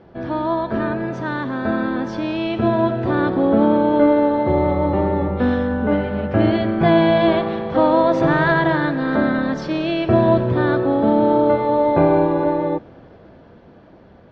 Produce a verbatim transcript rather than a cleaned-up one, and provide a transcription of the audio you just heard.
더 감사하지 못하고 왜 그때 더 사랑하지 못하고